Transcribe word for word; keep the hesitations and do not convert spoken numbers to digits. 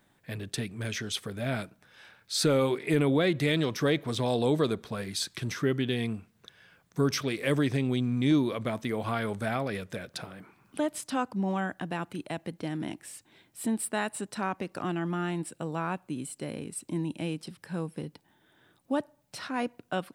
and to take measures for that. So in a way, Daniel Drake was all over the place, contributing virtually everything we knew about the Ohio Valley at that time. Let's talk more about the epidemics, since that's a topic on our minds a lot these days in the age of COVID. What type of